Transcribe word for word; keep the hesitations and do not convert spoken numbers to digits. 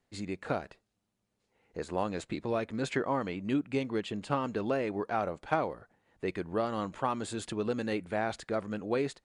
easy to cut. As long as people like Mister Army, Newt Gingrich, and Tom DeLay were out of power, they could run on promises to eliminate vast government waste